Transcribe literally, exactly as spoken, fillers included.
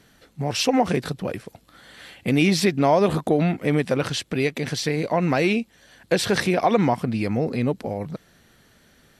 Maar sommige het getwyfel. En Jesus het nader gekom en met hulle gespreek en gesê, aan my is gegee alle mag in die hemel en op aarde.